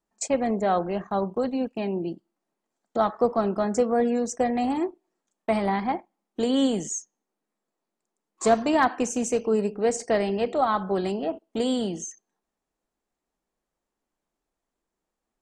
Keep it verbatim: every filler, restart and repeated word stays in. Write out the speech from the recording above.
अच्छे बन जाओगे, how good you can be. तो आपको कौन कौन से वर्ड यूज करने हैं? पहला है प्लीज। जब भी आप किसी से कोई रिक्वेस्ट करेंगे तो आप बोलेंगे प्लीज।